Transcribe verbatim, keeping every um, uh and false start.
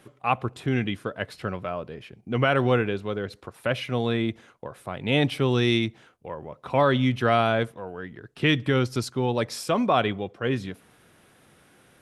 opportunity for external validation, no matter what it is, whether it's professionally or financially or what car you drive or where your kid goes to school. Like, somebody will praise you